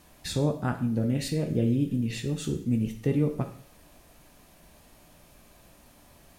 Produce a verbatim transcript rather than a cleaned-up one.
Regresó a Indonesia y allí inició su ministerio pastoral.